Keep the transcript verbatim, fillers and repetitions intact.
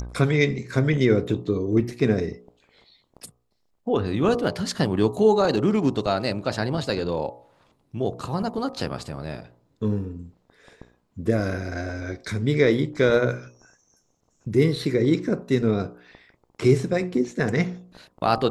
紙に、紙にはちょっと置いてけない。そうですね。言われては確かにもう旅行ガイド、ルルブとかね、昔ありましたけど、もう買わなくなっちゃいましたよね。うん。じゃあ、紙がいいか、電子がいいかっていうのは、ケースバイケースだね。まあ、あと